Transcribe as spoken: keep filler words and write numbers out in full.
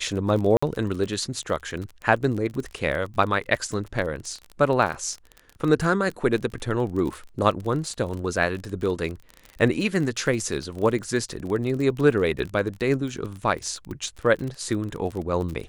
direction of my moral and religious instruction had been laid with care by my excellent parents, but alas, from the time I quitted the paternal roof, not one stone was added to the building, and even the traces of what existed were nearly obliterated by the deluge of vice which threatened soon to overwhelm me.